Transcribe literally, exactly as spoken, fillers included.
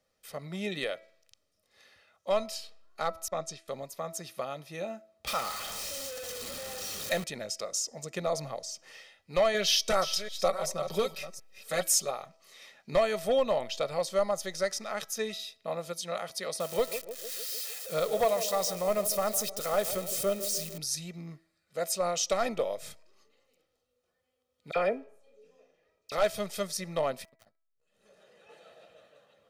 Familie. Und ab zwanzig fünfundzwanzig waren wir Paar. Empty Nesters, unsere Kinder aus dem Haus. Neue Stadt, Stadt Osnabrück, Wetzlar. Neue Wohnung, Stadthaus Wörmannsweg sechsundachtzig, neunundvierzig null achtzig Osnabrück. Äh, Oberlaufstraße neunundzwanzig, drei fünf fünf sieben sieben Wetzlar Steindorf. Nein? drei fünf fünf sieben neun.